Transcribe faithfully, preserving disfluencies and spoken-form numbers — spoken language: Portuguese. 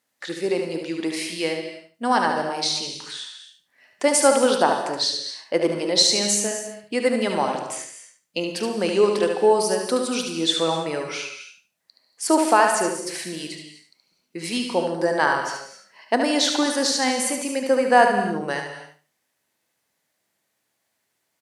Escrever a minha biografia não há nada mais simples. Tem só duas datas, a da minha nascença e a da minha morte. Entre uma e outra coisa, todos os dias foram meus. Sou fácil de definir. Vi como um danado. Amei as coisas sem sentimentalidade nenhuma.